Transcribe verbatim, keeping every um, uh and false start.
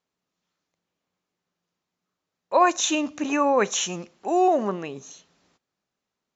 очень приочень умный